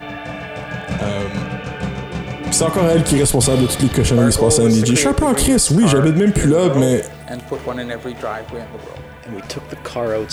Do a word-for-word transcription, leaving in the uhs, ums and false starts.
Euh, c'est encore elle qui est responsable de toutes les cochonneries qui se passent à N D G. Je suis un peu en crise, oui, j'habite même plus là, mais...